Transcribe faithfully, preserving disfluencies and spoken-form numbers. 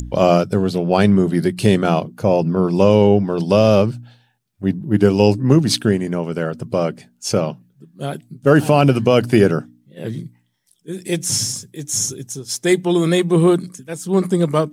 uh, there was a wine movie that came out called Merlot, Merlove. We we did a little movie screening over there at the Bug. So uh, very fond of the Bug Theater. Yeah, it's it's it's a staple of the neighborhood. That's one thing about